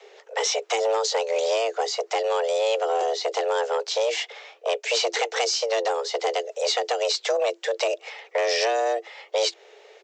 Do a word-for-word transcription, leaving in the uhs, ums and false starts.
ben, c'est tellement singulier, quoi. C'est tellement libre, c'est tellement inventif, et puis c'est très précis dedans. C'est-à-dire qu'ils s'autorisent tout, mais tout est le jeu, l'histoire.